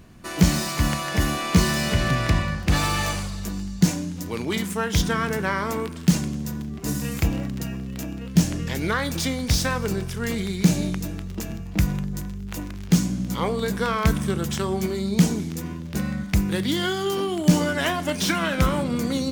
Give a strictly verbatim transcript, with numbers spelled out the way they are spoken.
When we first started out in nineteen seventy-three, only God could have told me that you would ever turn on me.